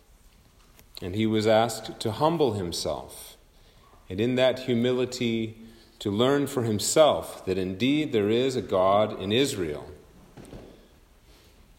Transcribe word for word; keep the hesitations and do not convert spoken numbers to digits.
And he was asked to humble himself, and in that humility to learn for himself that indeed there is a God in Israel.